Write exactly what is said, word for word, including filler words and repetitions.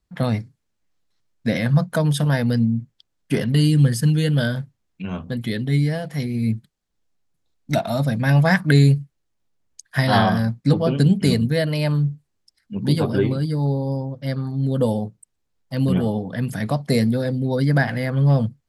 Rồi, để mất công sau này mình chuyển đi, mình sinh viên mà, Ờ. mình chuyển đi á thì đỡ phải mang vác đi, hay À, là lúc cũng đó cũng tính ừ, tiền với anh em. Ví cũng dụ hợp em lý. mới vô em mua đồ, em mua Ừ. đồ em phải góp tiền vô em mua với bạn em đúng không?